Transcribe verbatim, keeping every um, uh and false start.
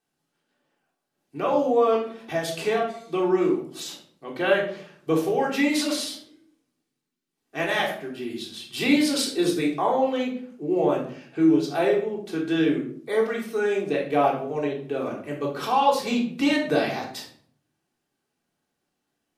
No one has kept the rules, okay? Before Jesus and after Jesus. Jesus is the only one who was able to do everything that God wanted done. And because he did that,